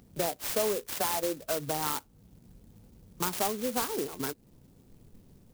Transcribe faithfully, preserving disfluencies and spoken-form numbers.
that's so excited about my songs as I am.